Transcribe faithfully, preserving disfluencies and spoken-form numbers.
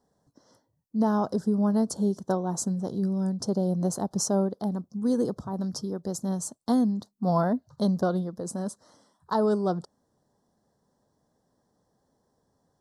Now, if you want to take the lessons that you learned today in this episode and really apply them to your business and more in building your business, I would love to